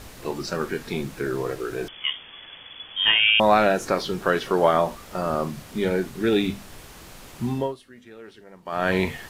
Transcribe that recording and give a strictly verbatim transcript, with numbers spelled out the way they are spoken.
until December fifteenth or whatever it is. A lot of that stuff's been priced for a while. Um, you know, really, most retailers are going to buy